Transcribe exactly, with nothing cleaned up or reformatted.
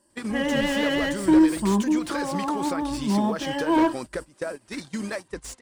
Studio treize, micro cinq, ici sur Washington, la grande capitale des United States.